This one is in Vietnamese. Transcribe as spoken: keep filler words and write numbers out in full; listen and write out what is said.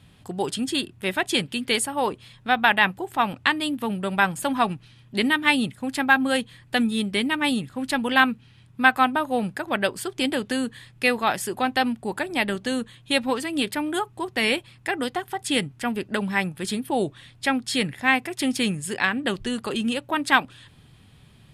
của Bộ Chính trị về phát triển kinh tế xã hội và bảo đảm quốc phòng an ninh vùng đồng bằng sông Hồng đến năm hai nghìn không trăm ba mươi, tầm nhìn đến năm hai nghìn không trăm bốn mươi lăm, mà còn bao gồm các hoạt động xúc tiến đầu tư, kêu gọi sự quan tâm của các nhà đầu tư, hiệp hội doanh nghiệp trong nước, quốc tế, các đối tác phát triển trong việc đồng hành với chính phủ trong triển khai các chương trình dự án đầu tư có ý nghĩa quan trọng